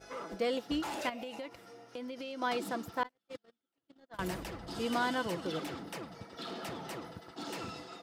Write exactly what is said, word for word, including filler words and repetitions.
ഡൽഹി, ചണ്ഡീഗഡ് എന്നിവയുമായി സംസ്ഥാനത്തെ ബന്ധിപ്പിക്കുന്നതാണ് വിമാന റൂട്ടുകൾ.